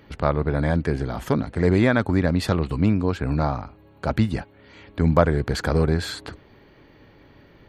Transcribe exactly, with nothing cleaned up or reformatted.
para los veraneantes de la zona, que le veían acudir a misa los domingos en una capilla de un barrio de pescadores